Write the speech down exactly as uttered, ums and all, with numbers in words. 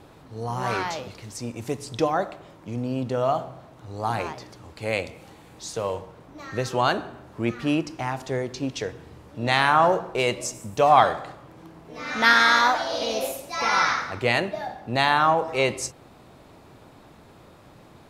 Light. Light. You can see if it's dark, you need a light. light. Okay. So now. This one, repeat after teacher. Now it's dark. Now it's dark. Again. Now it's